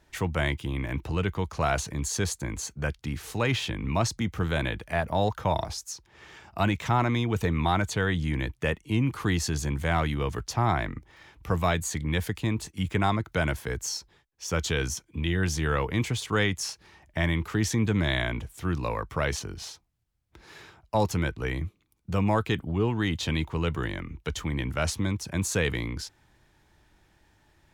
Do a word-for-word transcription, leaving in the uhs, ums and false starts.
central banking and political class insistence that deflation must be prevented at all costs, an economy with a monetary unit that increases in value over time provides significant economic benefits such as near zero interest rates and increasing demand through lower prices. Ultimately, the market will reach an equilibrium between investment and savings